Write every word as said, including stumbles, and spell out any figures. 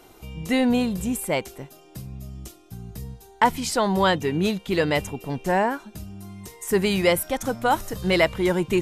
deux mille dix-sept. Affichant moins de mille kilomètres au compteur, ce V U S quatre portes met la priorité